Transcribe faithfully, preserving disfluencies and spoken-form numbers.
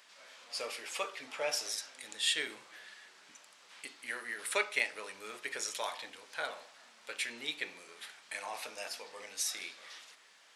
So if your foot compresses in the shoe, it, your, your foot can't really move because it's locked into a pedal, but your knee can move, and often that's what we're going to see.